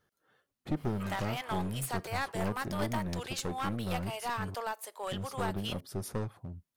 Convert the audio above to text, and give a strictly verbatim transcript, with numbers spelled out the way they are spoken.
Herritarren ongizatea bermatu eta turismoa bilakaera antolatzeko helburuarekin